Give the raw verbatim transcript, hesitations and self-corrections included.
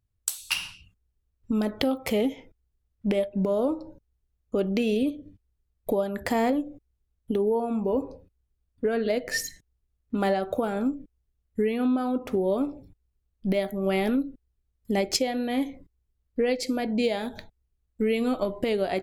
Matoke, dek bor, odir, kwon kal, luwombo, rolex, malakwang, ringo ma otwo, dek ngwen, lacene, rec madiyak, ringo opego